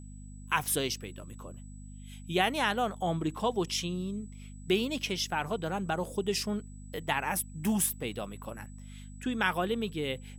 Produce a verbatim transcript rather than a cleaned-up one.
افزایش پیدا میکنه. یعنی الان آمریکا و چین بین کشورها دارن برای خودشون در اصل دوست پیدا میکنن. توی مقاله میگه